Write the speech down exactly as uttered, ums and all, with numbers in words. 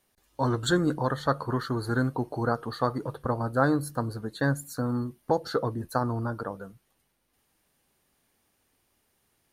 "Olbrzymi orszak ruszył z rynku ku ratuszowi, odprowadzając tam zwycięzcę po przyobiecaną nagrodę."